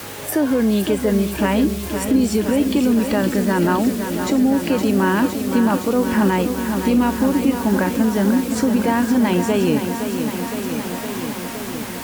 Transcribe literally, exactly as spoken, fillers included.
सोहोरनि गेजेरनिफ्राय स्निजिब्रै किल'मिटार गोजानाव चुमु केडिमा डिमापुराव थानाय डिमापुर बिरखं गाथोनजों सुबिदा होनाय जायो।